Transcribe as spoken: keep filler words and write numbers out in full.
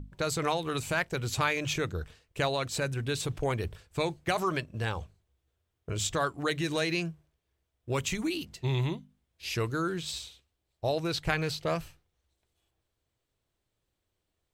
doesn't alter the fact that it's high in sugar. Kellogg said they're disappointed. Folks, government now going to start regulating what you eat. Mm-hmm. Sugars, all this kind of stuff.